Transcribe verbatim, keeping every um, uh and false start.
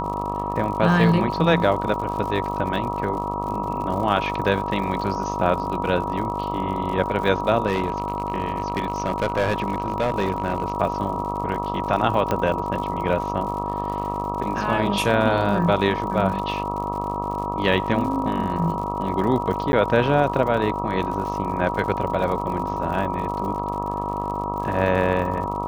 Tem um passeio Ai, muito legal que dá pra fazer aqui também, que eu não acho que deve ter em muitos estados do Brasil, que é pra ver as baleias, porque Espírito Santo é terra de muitas baleias, né? Elas passam por aqui, tá na rota delas, né, de migração, principalmente Ai, a baleia jubarte. E aí tem um, um, um grupo aqui, eu até já trabalhei com eles, assim, na época que eu trabalhava como designer e tudo. É,